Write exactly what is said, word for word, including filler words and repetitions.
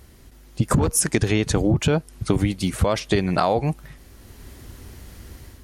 Die kurze gedrehte Rute sowie die vorstehenden Augen